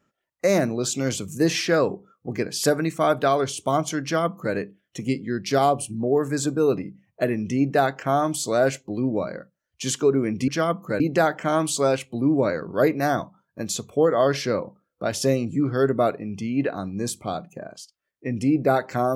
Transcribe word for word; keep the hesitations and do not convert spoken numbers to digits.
And listeners of this show will get a seventy-five dollars sponsored job credit to get your jobs more visibility at Indeed.com slash Blue Wire. Just go to Indeed Job Credit, Indeed.com slash Blue Wire right now and support our show by saying you heard about Indeed on this podcast. Indeed.com